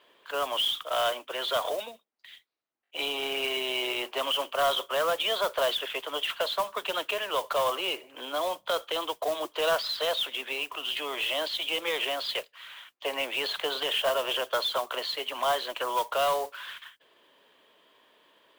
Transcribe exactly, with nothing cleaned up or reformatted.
a empresa Rumo e demos um prazo para ela. Dias atrás foi feita a notificação, porque naquele local ali não está tendo como ter acesso de veículos de urgência e de emergência, tendo em vista que eles deixaram a vegetação crescer demais naquele local.